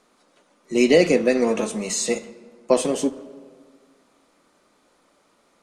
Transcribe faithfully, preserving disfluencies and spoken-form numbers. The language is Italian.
Le idee che vengono trasmesse possono sul